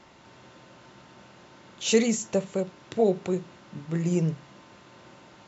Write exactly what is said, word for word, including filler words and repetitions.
christophe попы блин